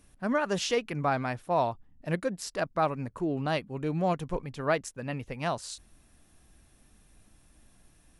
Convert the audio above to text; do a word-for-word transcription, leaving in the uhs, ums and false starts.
I'm rather shaken by my fall, and a good step out in the cool night will do more to put me to rights than anything else.